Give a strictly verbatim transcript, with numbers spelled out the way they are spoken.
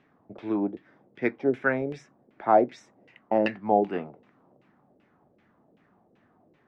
include picture frames, pipes, and molding.